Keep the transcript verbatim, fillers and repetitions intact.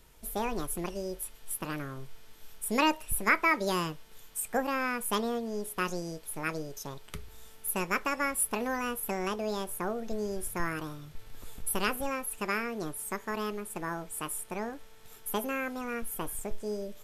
Silně smrdíc stranou. Smrt svatabě, skuhrá senilní stařík slavíček. Svatava strnule sleduje soudní soaré. Srazila schválně s sochorem svou sestru, seznámila se sutí